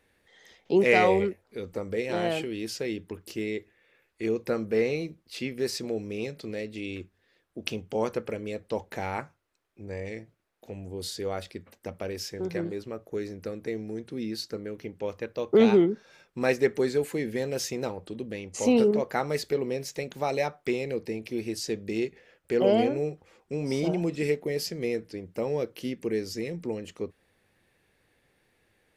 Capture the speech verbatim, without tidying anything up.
Então, É, eu também é, acho isso aí, porque eu também tive esse momento, né, de o que importa pra mim é tocar, né? Como você, eu acho que tá parecendo que é a uhum, mesma coisa, então tem muito isso também, o que importa é tocar. uhum, Mas depois eu fui vendo assim, não, tudo bem, importa sim, tocar, mas pelo menos tem que valer a pena, eu tenho que receber pelo é menos um, um mínimo de certo. reconhecimento. Então aqui, por exemplo, onde que eu